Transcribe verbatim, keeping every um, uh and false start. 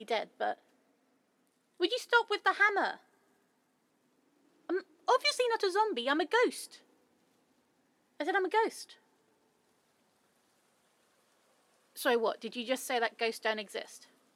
dead, but... Would you stop with the hammer? I'm obviously not a zombie, I'm a ghost. I said I'm a ghost. So what, did you just say that ghosts don't exist?